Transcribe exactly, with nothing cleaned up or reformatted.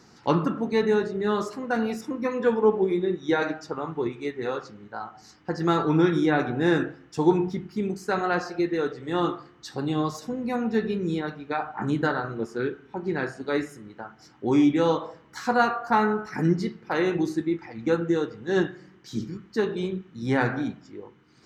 언뜻 보게 되어지면 상당히 성경적으로 보이는 이야기처럼 보이게 되어집니다. 하지만 오늘 이야기는 조금 깊이 묵상을 하시게 되어지면 전혀 성경적인 이야기가 아니다라는 것을 확인할 수가 있습니다. 오히려 타락한 단지파의 모습이 발견되어지는 비극적인 이야기이지요.